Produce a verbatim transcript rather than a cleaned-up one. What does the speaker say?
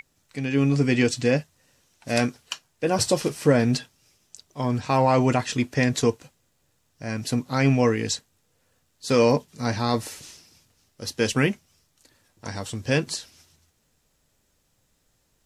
Going to do another video today. Um, been asked off a friend on how I would actually paint up um, some Iron Warriors. So I have a Space Marine, I have some paints,